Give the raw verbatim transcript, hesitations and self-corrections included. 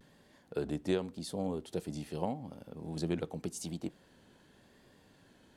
euh, des termes qui sont tout à fait différents. Vous avez de la compétitivité.